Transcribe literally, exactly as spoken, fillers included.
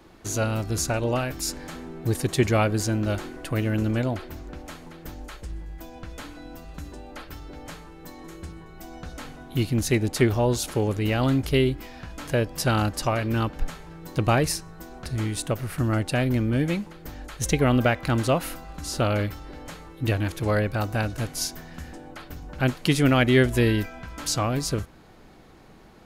Uh, the satellites with the two drivers and the tweeter in the middle. You can see the two holes for the Allen key that uh, tighten up the base to stop it from rotating and moving. The sticker on the back comes off, so you don't have to worry about that. That's, that gives you an idea of the size of